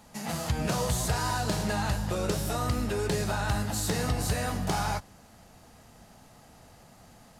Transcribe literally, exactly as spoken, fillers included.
No silent night, but a thunder divine sends empire.